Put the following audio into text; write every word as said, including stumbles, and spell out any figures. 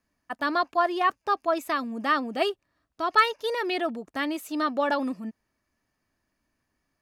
खातामा पर्याप्त पैसा हुँदाहुँदै तपाईँ किन मेरो भुक्तानी सीमा बढाउनुहुन्न?